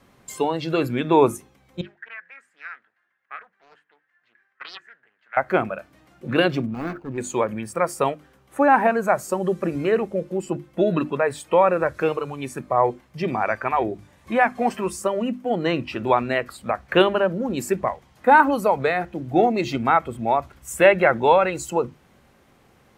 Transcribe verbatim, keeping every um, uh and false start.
eleições de dois mil e doze e o credenciando para o posto de presidente da Câmara. O grande marco de sua administração foi a realização do primeiro concurso público da história da Câmara Municipal de Maracanaú e a construção imponente do anexo da Câmara Municipal. Carlos Alberto Gomes de Matos Mota segue agora em sua